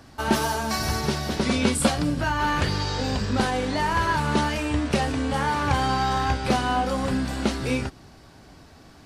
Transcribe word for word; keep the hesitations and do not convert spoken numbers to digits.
Bisan ba ug may lain ka na karon.